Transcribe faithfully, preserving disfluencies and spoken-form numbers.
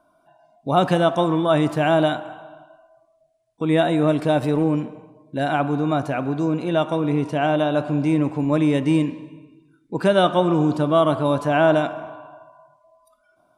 وهكذا قول الله تعالى: قل يا أيها الكافرون لا أعبد ما تعبدون، إلى قوله تعالى: لكم دينكم ولي دين. وكذا قوله تبارك وتعالى: